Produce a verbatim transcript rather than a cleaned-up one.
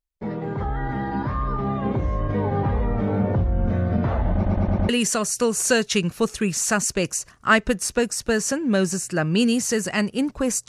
Police are still searching for three suspects. I P I D spokesperson Moses Lamini says an inquest